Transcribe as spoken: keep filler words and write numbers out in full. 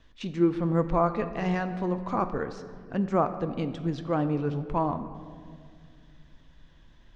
She drew from her pocket a handful of coppers and dropped them into his grimy little palm.